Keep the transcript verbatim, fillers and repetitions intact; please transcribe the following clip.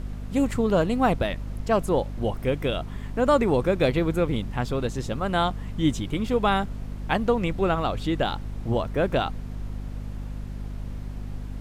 又出了另外一本叫做《我哥哥》。那到底《我哥哥》这部作品他说的是什么呢？一起听书吧。安东尼布朗老师的《我哥哥》。